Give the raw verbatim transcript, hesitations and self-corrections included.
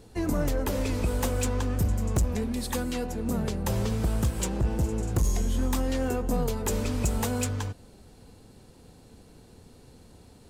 Моя милая, вернись ко мне, ты моя милая, ты же моя половина.